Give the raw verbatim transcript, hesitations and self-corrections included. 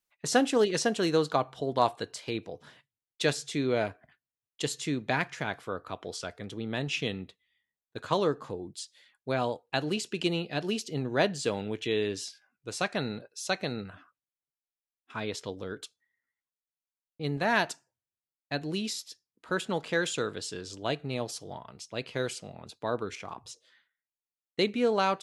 Essentially, essentially, those got pulled off the table. Just to uh, just to backtrack for a couple seconds, we mentioned the color codes. Well, at least beginning, at least in red zone, which is the second second highest alert, in that, at least personal care services like nail salons, like hair salons, barber shops, they'd be allowed